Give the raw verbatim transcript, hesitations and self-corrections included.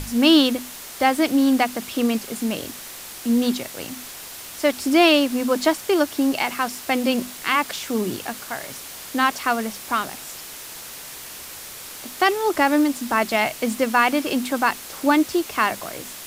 is made doesn't mean that the payment is made immediately. So today, we will just be looking at how spending actually occurs, not how it is promised. The federal government's budget is divided into about twenty categories.